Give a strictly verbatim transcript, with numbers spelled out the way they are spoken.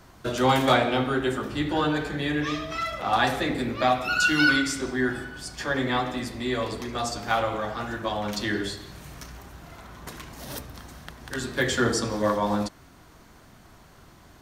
Joined by a number of different people in the community. Uh, I think in about the two weeks that we were churning out these meals, we must have had over one hundred volunteers. Here's a picture of some of our volunteers.